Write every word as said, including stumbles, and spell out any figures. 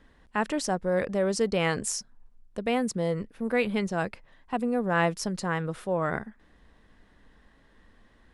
After supper there was a dance, the bandsmen from Great Hintock having arrived some time before.